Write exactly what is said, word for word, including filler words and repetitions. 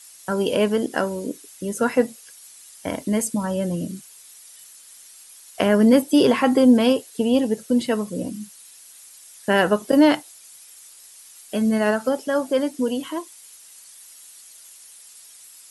أو يقابل أو يصاحب آه، ناس معينة يعني. آه، والناس دي إلى حد ما كبير بتكون شبهه يعني. فبقتنع إن العلاقات لو كانت مريحة